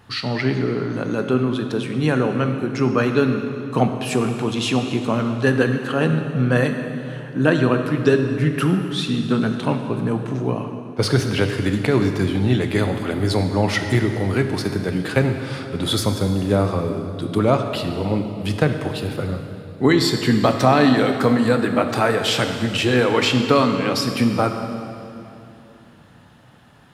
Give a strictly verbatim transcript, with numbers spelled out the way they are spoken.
changer le, la, la donne aux États-Unis, alors même que Joe Biden campe sur une position qui est quand même d'aide à l'Ukraine, mais là, il n'y aurait plus d'aide du tout si Donald Trump revenait au pouvoir. Parce que c'est déjà très délicat aux États-Unis, la guerre entre la Maison-Blanche et le Congrès pour cette aide à l'Ukraine de soixante et un milliards de dollars, qui est vraiment vitale pour Kiev. Oui, c'est une bataille, comme il y a des batailles à chaque budget à Washington. C'est une bataille.